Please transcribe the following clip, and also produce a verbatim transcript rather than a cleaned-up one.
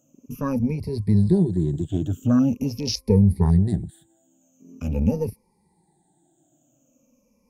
Five meters below the indicator fly is the stonefly nymph, and another